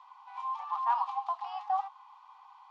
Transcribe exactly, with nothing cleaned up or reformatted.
Reposamos un poquito.